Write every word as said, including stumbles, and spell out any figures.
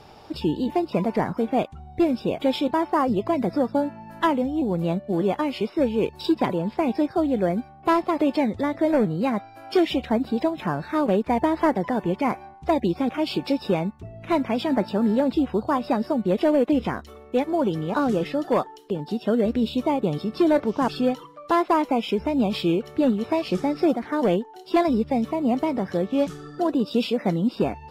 取一分钱的转会费，并且这是巴萨一贯的作风。二零一五年五月二十四日西甲联赛最后一轮，巴萨对阵拉科鲁尼亚，这是传奇中场哈维在巴萨的告别战。在比赛开始之前，看台上的球迷用巨幅画像送别这位队长，连穆里尼奥也说过，顶级球员必须在顶级俱乐部挂靴。巴萨在十三年时便与三十三岁的哈维签了一份三年半的合约，目的其实很明显，